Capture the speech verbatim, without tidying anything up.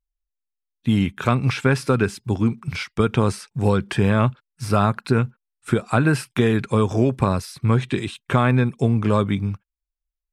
Die Krankenschwester des berühmten Spötters Voltaire sagte: Für alles Geld Europas möchte ich keinen Ungläubigen